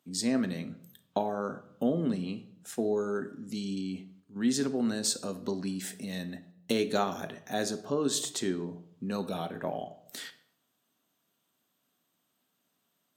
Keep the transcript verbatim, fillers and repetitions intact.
examining are only for the reasonableness of belief in a God, as opposed to no God at all.